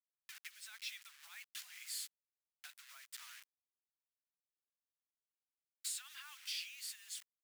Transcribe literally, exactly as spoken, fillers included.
It was actually the right place at the right time. Somehow Jesus